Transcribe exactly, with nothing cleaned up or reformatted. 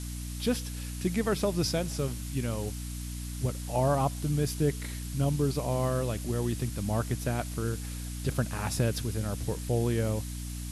just to give ourselves a sense of, you know, what our optimistic numbers are, like where we think the market's at for different assets within our portfolio.